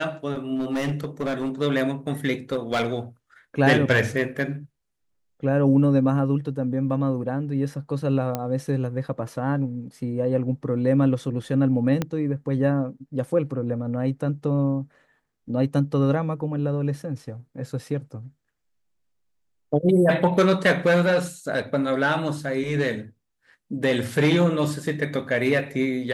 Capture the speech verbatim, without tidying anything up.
por un momento, por algún problema o conflicto o algo del Claro, presente. claro, uno de más adulto también va madurando y esas cosas la- a veces las deja pasar. mm, Si hay algún problema, lo soluciona al momento y después ya, ya fue el problema. No hay tanto, no hay tanto drama como en la adolescencia. Eso es cierto. Oye, ¿a poco no te acuerdas ah, cuando hablábamos ahí del, del frío? No sé si te tocaría a ti